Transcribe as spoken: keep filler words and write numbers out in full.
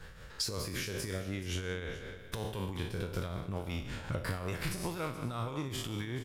sú asi všetci radi, že toto bude teda, teda nový kráľ. Ja keď sa pozerám na hodiny v štúdiu,